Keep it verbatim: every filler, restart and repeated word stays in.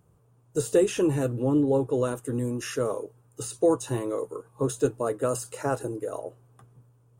The station had one local afternoon show, "The Sports Hangover", hosted by Gus Kattengell.